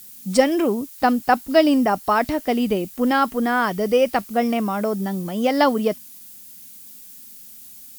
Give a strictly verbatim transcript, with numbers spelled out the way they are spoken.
ಜನ್ರು ತಮ್ ತಪ್ಪ್‌ಗಳಿಂದ ಪಾಠ ಕಲೀದೇ ಪುನಾ ಪುನಾ ಅದದೇ ತಪ್ಪ್‌ಗಳ್ನೇ ಮಾಡೋದು ನಂಗ್ ಮೈಯೆಲ್ಲ ಉರ್ಯತ್ತೆ.